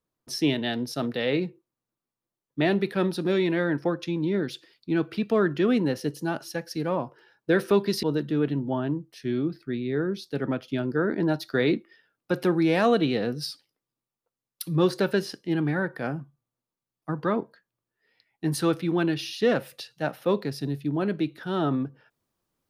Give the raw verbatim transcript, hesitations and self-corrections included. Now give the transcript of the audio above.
C N N someday. Man becomes a millionaire in fourteen years. You know, people are doing this. It's not sexy at all. They're focusing on people that do it in one, two, three years that are much younger, and that's great. But the reality is, most of us in America are broke. And so if you want to shift that focus and if you want to become